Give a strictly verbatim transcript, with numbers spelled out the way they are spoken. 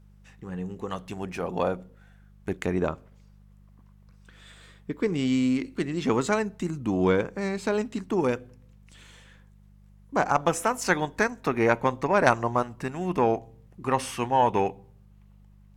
rimane comunque un ottimo gioco, eh, per carità. E quindi, quindi dicevo, Silent Hill due, eh, Silent Hill due, beh, abbastanza contento che a quanto pare hanno mantenuto grosso modo